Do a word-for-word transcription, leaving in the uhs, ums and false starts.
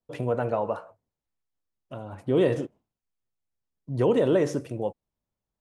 苹果蛋糕吧？呃，有点有点类似苹果，